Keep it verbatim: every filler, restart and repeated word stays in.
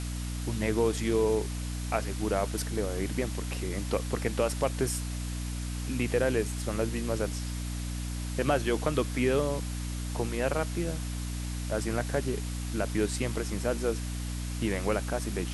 un negocio asegurado, pues que le va a ir bien, porque en, to porque en todas partes literales son las mismas salsas. Además, yo cuando pido comida rápida así en la calle, la pido siempre sin salsas y vengo a la casa y le echo